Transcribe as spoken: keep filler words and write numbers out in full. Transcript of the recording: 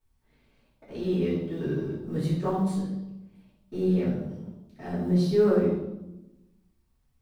et de Monsieur Jones et euh, euh, Monsieur